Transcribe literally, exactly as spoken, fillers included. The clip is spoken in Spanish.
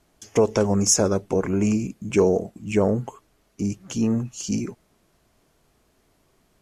Es protagonizada por Lee Yo Young y Kim Hyo.